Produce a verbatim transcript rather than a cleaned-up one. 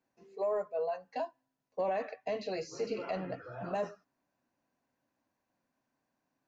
Floridablanca, Port Angeles City, and Mab